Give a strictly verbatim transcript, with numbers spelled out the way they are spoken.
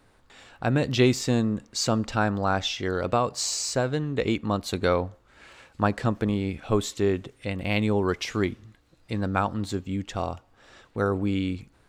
I met Jason sometime last year, about seven to eight months ago. My company hosted an annual retreat in the mountains of Utah where we